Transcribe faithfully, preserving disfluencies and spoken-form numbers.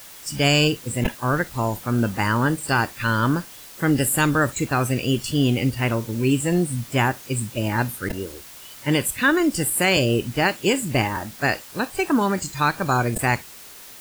Today is an article from the balance dot com from December of two thousand eighteen entitled Reasons Debt is Bad for You. And it's common to say debt is bad, but let's take a moment to talk about exact